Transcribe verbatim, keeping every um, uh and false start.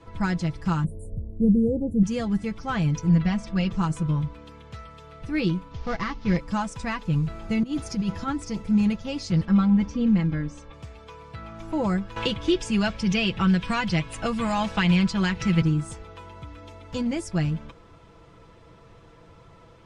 project costs. You'll be able to deal with your client in the best way possible. three. For accurate cost tracking, there needs to be constant communication among the team members. four. It keeps you up to date on the project's overall financial activities. In this way,